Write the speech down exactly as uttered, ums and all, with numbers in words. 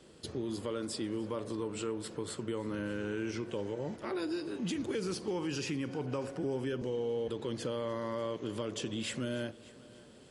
Zespół z Walencji był bardzo dobrze usposobiony rzutowo, ale dziękuję zespołowi, że się nie poddał w połowie, bo do końca walczyliśmy.